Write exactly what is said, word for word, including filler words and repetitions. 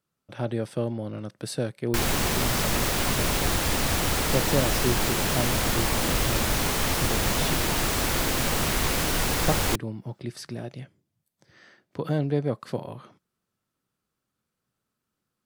hade jag förmånen att besöka olika för att sedan slutligt hamna fattigdom och livsglädje. På ön blev jag kvar.